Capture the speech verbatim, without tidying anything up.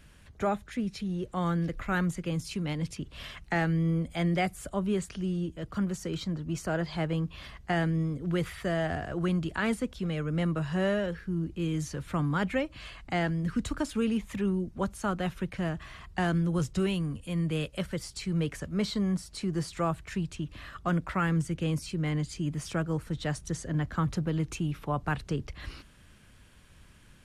draft treaty on the crimes against humanity. Um, and that's obviously a conversation that we started having um, with uh, Wendy Isaac. You may remember her, who is from Madre, um, who took us really through what South Africa um, was doing in their efforts to make submissions to this draft treaty on crimes against humanity, the struggle for justice and accountability for apartheid.